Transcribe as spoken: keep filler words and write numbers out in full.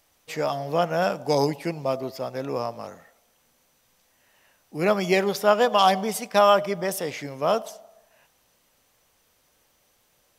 Չանվանը գոհություն մատուցանելու համար։ Ուրեմն Երուսաղեմը այնպիսի քաղաքի պես է շինված,